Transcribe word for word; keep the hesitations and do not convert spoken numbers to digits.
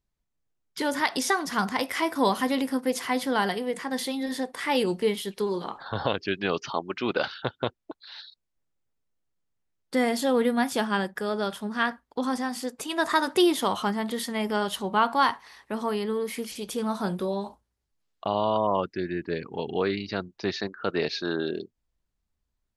就他一上场，他一开口，他就立刻被猜出来了，因为他的声音真是太有辨识度了。哈哈，就是那种藏不住的。对，所以我就蛮喜欢他的歌的。从他，我好像是听的他的第一首，好像就是那个《丑八怪》，然后也陆陆续续听了很多。哦，对对对，我我印象最深刻的也是